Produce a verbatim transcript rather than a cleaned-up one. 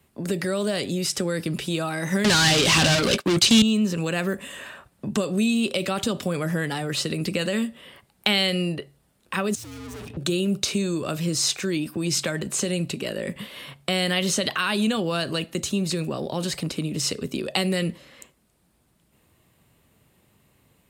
the girl that used to work in P R, her and I had our like routines and whatever, but we, it got to a point where her and I were sitting together, and I would say it was like game two of his streak, we started sitting together, and I just said, ah, you know what, like the team's doing well, I'll just continue to sit with you. And then